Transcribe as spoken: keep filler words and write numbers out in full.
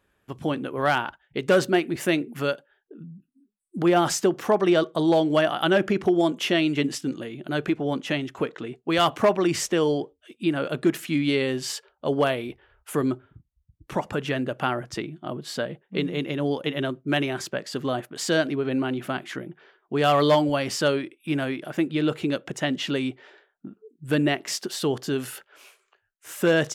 the point that we're at, it does make me think that we are still probably a, a long way. I know people want change instantly. I know people want change quickly. We are probably still, you know, a good few years away from proper gender parity, I would say, in, in, in all in, in a, many aspects of life, but certainly within manufacturing. We are a long way. So, you know, I think you're looking at potentially the next sort of thirty